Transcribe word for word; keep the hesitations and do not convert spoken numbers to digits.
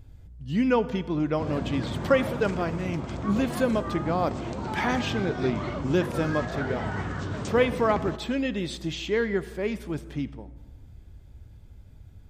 You know people who don't know Jesus. Pray for them by name. Lift them up to God. Passionately lift them up to God. Pray for opportunities to share your faith with people.